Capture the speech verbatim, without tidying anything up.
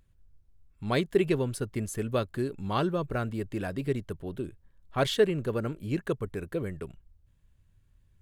மைத்திரக வம்சத்தின் செல்வாக்கு மால்வா பிராந்தியத்தில் அதிகரித்தபோது ஹர்ஷரின் கவனம் ஈர்க்கப்பட்டிருக்க வேண்டும்.